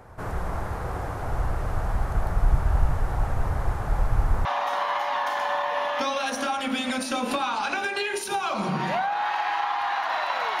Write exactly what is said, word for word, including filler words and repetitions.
Don't let us down, you've been good so far. Another new song!